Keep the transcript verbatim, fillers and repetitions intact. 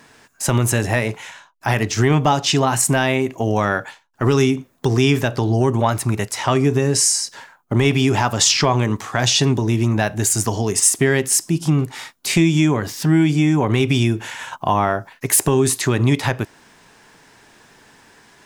Someone says, hey, I had a dream about you last night, or I really believe that the Lord wants me to tell you this. Or maybe you have a strong impression believing that this is the Holy Spirit speaking to you or through you, or maybe you are exposed to a new type of